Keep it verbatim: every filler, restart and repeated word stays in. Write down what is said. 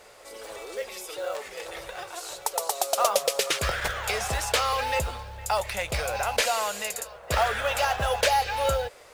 Just a little bit. Oh, is this on, nigga? Okay, good. I'm gone, nigga. Oh, you ain't got no backwood?